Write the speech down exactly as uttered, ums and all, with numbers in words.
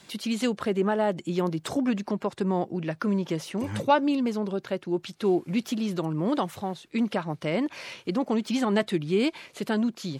est utilisé auprès des malades ayant des troubles du comportement ou de la communication. Mmh. trois mille maisons de retraite ou hôpitaux l'utilisent dans le monde. En France, une quarantaine. Et donc, on l'utilise en atelier. C'est un outil